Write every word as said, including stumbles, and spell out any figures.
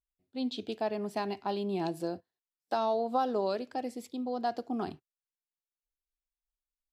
principii care nu se aliniază sau valori care se schimbă odată cu noi.